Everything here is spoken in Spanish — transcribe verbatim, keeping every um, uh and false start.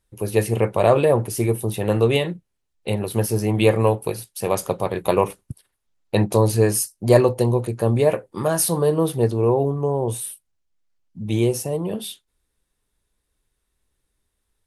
pues ya es irreparable, aunque sigue funcionando bien. En los meses de invierno, pues se va a escapar el calor. Entonces ya lo tengo que cambiar. Más o menos me duró unos diez años.